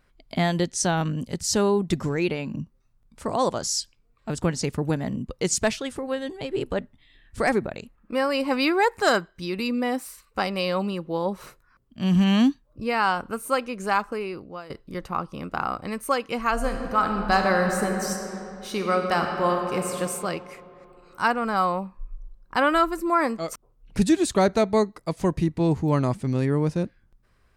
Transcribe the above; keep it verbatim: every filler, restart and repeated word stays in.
And it's um it's so degrading for all of us. I was going to say for women, especially for women maybe, but for everybody. Millie, have you read The Beauty Myth by Naomi Wolf? Mm-hmm. Yeah, that's like exactly what you're talking about. And it's like it hasn't gotten better since she wrote that book. It's just like, I don't know. I don't know if it's more... In- uh, could you describe that book for people who are not familiar with it?